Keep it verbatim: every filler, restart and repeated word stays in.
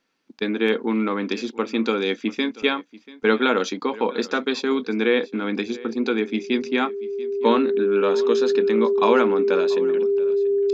tendré un noventa y seis por ciento de eficiencia, pero claro, si cojo esta P S U tendré noventa y seis por ciento de eficiencia con las cosas que tengo ahora montadas en Node.